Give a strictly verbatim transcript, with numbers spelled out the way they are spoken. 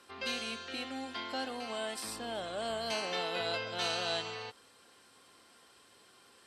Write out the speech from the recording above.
diri pinuh karumasaan